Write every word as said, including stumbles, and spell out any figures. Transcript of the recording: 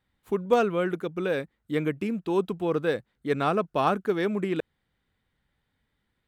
Football world கப்ல எங்க team தோத்து போறத என்னால பார்க்கவே முடியல.